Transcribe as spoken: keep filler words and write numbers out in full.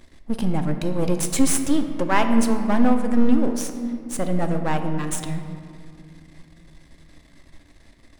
"We can never do it. It's too steep. The wagons will run over the mules," said another wagon master.